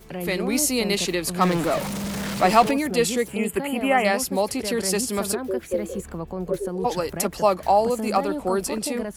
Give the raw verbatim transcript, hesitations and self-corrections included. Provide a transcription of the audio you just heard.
Finn, we see initiatives come and go. By helping your district use the P B I S multi-tiered system of outlet to plug all of the other cords into,